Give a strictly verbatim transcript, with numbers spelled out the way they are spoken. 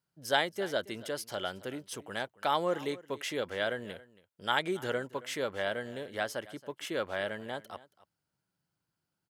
जायत्या जातींच्या स्थलांतरीत सुकण्यांक कांवर लेक पक्षी अभयारण्य, नागी धरण पक्षी अभयारण्य ह्या सारकीं पक्षी अभयारण्यांत आप